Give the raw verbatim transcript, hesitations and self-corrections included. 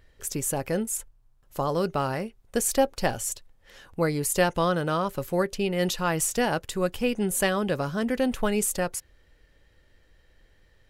sixty seconds, followed by the step test, where you step on and off a fourteen inch high step to a cadence sound of one hundred twenty steps.